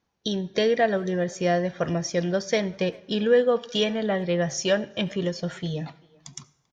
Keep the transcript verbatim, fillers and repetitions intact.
Integra la Universidad de formación docente y luego obtiene la agregación en Filosofía.